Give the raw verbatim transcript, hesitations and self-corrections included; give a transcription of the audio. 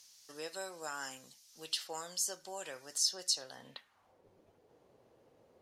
the river Rhine, which forms the border with Switzerland.